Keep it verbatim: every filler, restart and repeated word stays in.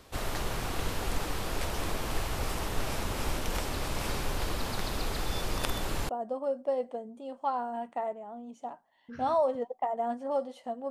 都会被本地化改良一下，然后我觉得改良之后就全部